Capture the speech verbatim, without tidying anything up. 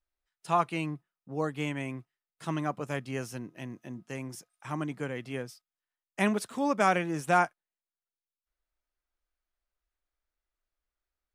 talking, wargaming, coming up with ideas and, and, and things. How many good ideas. And what's cool about it is that